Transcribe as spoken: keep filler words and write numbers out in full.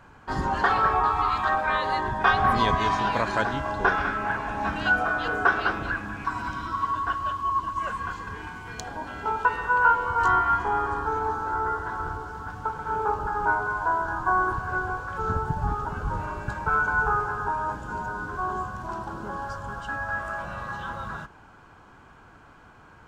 Нет, если проходить, то...